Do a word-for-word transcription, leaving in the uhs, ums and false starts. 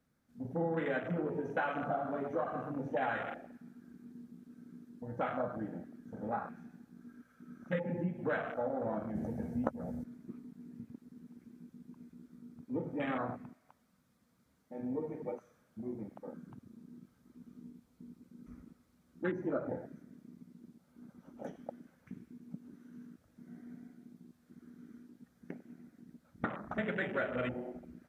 before we uh, deal with this thousand pound weight dropping from the sky, we're going to talk about breathing. So relax. Take a deep breath. Follow along here. Take a deep breath. Look down and look at what's moving first. Raise it up here. Take a big breath, buddy.